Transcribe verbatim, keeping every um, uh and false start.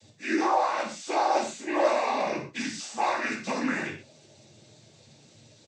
You are so small, it's funny to me.